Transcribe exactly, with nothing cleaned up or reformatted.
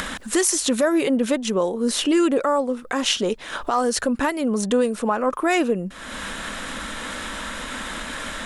This is the very individual who slew the Earl of Ashley while his companion was doing for my Lord Craven.